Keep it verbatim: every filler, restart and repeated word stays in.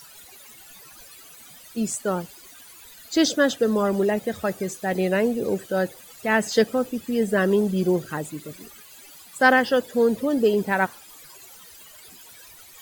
ایستاد. چشمش به مارمولک خاکستری رنگی افتاد که از شکافی توی زمین بیرون خزیده بود. سرش را تون تون به این طرف